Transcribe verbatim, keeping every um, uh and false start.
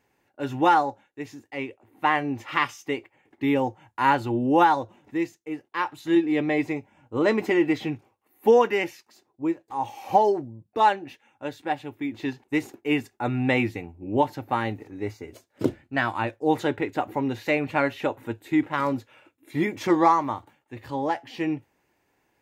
as well. This is a fantastic deal as well. This is absolutely amazing. Limited edition, four discs with a whole bunch of special features. This is amazing. What a find this is. Now, I also picked up from the same charity shop for two pounds Futurama, the collection